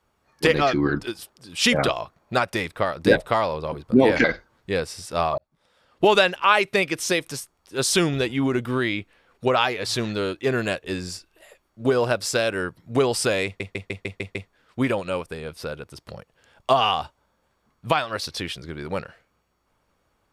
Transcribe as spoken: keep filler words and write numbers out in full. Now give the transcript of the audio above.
Da- uh, two words. Sheepdog, yeah. not Dave Carlo. Dave yeah. Carlo has always been. Okay. Yeah. Yes. Uh, well, then I think it's safe to assume that you would agree what I assume the internet is will have said or will say. We don't know if they have said at this point. Uh, Violent Restitution is going to be the winner.